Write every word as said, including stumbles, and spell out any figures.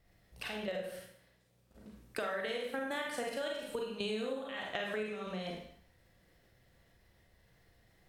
kind of guarded from that, because I feel like if we knew at every moment